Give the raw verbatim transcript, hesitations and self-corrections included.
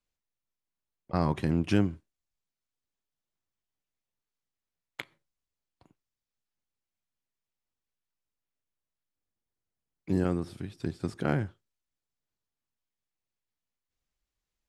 Ah, okay, im Gym. Ja, das ist wichtig. Das ist geil.